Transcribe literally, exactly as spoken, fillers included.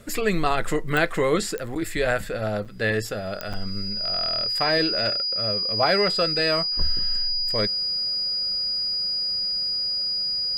Canceling macro macros, if you have uh, there's a um, uh, file uh, uh, a virus on there, for